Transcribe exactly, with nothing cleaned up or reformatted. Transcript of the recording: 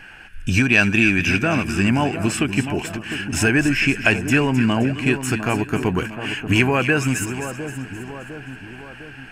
Юрий Андреевич Жданов занимал высокий пост, заведующий отделом науки ЦК ВКПБ. В его обязанности